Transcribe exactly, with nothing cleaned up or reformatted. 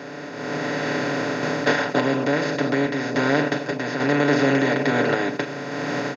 Our best bet is that this animal is only active at night.